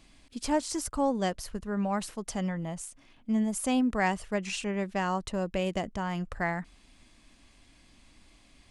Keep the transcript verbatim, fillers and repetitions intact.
He touched his cold lips with remorseful tenderness, and in the same breath registered a vow to obey that dying prayer.